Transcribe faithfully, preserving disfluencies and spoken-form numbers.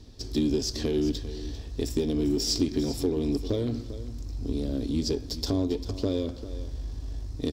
To do this code, if the enemy was sleeping or following the player, we uh, use it to target the player.